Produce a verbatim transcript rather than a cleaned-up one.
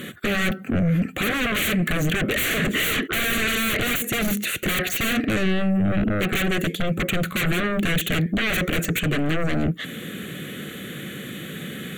Parę odcinka zrobię, ale jest, jest w trakcie, naprawdę takim początkowym, to jeszcze dużo pracy przede mną, zanim